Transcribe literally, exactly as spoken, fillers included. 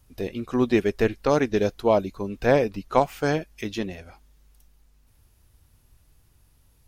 Includeva i territori delle attuali contee di Coffee e Geneva.